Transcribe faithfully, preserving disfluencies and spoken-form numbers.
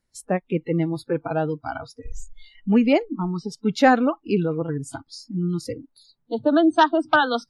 que tenemos preparado para ustedes. Muy bien, vamos a escucharlo y luego regresamos en unos segundos. Este mensaje es para los